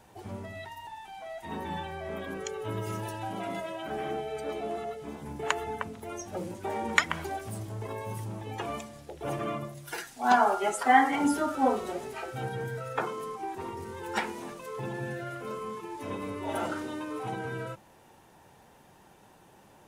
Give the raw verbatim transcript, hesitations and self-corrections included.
Wow, ya están en su punto.